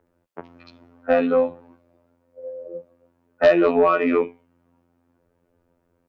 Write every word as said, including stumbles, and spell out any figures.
Hello. Hello, how are you?